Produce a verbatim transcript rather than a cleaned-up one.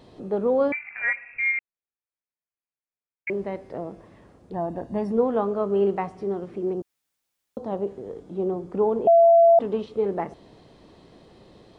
the role that uh, uh, there is no longer a male bastion or a female, both have, uh, you know, grown in traditional bastion.